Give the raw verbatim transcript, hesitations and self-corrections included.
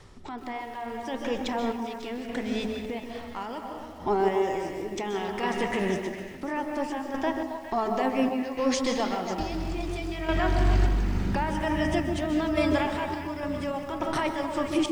Пантаяндарымызды 그 чалымыз екеуміз кредитті алып, жаңа газды кіргіздік. Бір апта жаңда да давление өшті де қалдым. Пенсионер адам газ кіргізіп, жылына мен рахатын көреміз деп отқанда қайтадан сол